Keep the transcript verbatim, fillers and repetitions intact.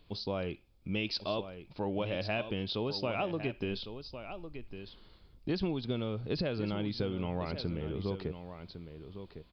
almost like makes up like, for what had happened. So it's like I look happened. at this. So it's like I look at this. This movie's gonna. It has a ninety-seven on Rotten Tomatoes. Okay. On Rotten Tomatoes. Okay.